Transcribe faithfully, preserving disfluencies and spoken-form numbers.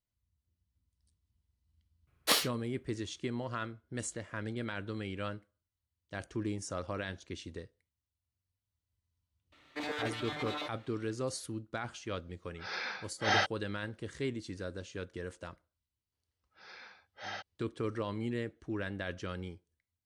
جامعه پزشکی ما هم مثل همه مردم ایران در طول این سالها رنج کشیده. از دکتر عبدالرضا سودبخش یاد میکنیم، استاد خود من که خیلی چیز ازش یاد گرفتم. دکتر رامین پوراندرجانی،